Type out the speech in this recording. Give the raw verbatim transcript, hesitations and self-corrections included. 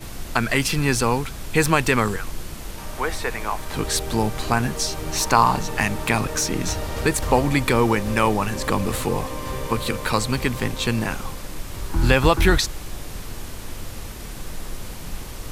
I'm eighteen years old. Here's my demo reel. We're setting off to explore planets, stars, and galaxies. Let's boldly go where no one has gone before. Book your cosmic adventure now. Level up your... Ex-